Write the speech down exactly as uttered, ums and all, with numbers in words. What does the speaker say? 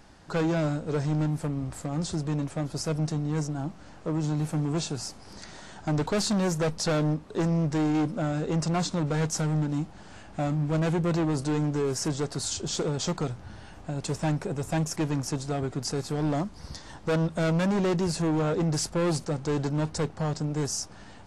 Okay, yeah, Rahiman from France, who's been in France for seventeen years now, originally from Mauritius. And the question is that um, in the uh, international Bayat ceremony, um, when everybody was doing the Sajda to sh sh uh, Shukr, uh, to thank uh, the Thanksgiving Sajda, we could say, to Allah, then uh, many ladies who were indisposed that they did not take part in this,